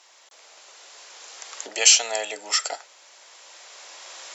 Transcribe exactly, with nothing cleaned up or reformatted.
бешеная лягушка